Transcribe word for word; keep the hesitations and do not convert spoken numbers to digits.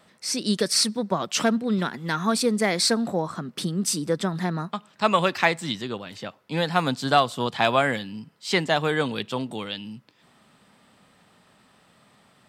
是一个吃不饱穿不暖，然后现在生活很贫瘠的状态吗？啊，他们会开自己这个玩笑，因为他们知道说台湾人现在会认为中国人